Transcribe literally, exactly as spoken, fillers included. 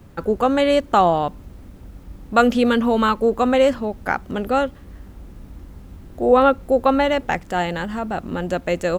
กูก็ไม่ได้ตอบบางทีมันโทรมากูก็ไม่ได้โทรกลับมันก็กูว่ากูก็ไม่ได้แปลกใจนะถ้าแบบมันจะไปเจอ